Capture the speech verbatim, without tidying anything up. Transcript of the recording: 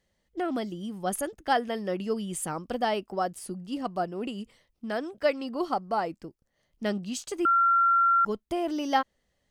ನಮ್ಮಲ್ಲಿ ವಸಂತಕಾಲ್ದಲ್ ನಡ್ಯೋ ಈ ಸಾಂಪ್ರದಾಯಿಕವಾದ್ ಸುಗ್ಗಿ ಹಬ್ಬ ನೋಡಿ ನನ್ ಕಣ್ಣಿಗೂ ಹಬ್ಬ ಆಯ್ತು. ನಂಗಿಷ್ಟ್ ದಿನ ಗೊತ್ತೇ ಇರ್ಲಿಲ್ಲ.